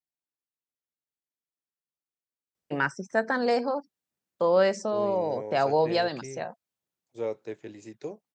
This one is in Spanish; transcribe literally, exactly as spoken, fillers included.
Y más si está tan lejos, todo Uy, eso no, te o sea, agobia créeme que, demasiado. o sea, te felicito